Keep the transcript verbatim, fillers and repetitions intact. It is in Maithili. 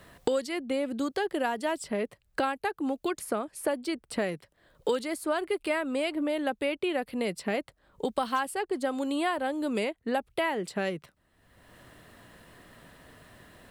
ओ जे देवदूतक राजा छथि, काँटक मुकुटसँ सज्जित छथि, ओ जे स्वर्गकेँ मेघमे लपेटि रखने छथि, उपहासक जमुनिया रङ्गमे लपटायल छथि।